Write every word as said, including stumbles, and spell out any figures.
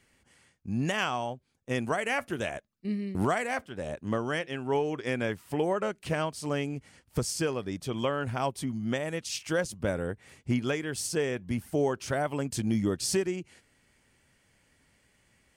Now, and right after that, Mm-hmm. Right after that, Morant enrolled in a Florida counseling facility to learn how to manage stress better. He later said before traveling to New York City,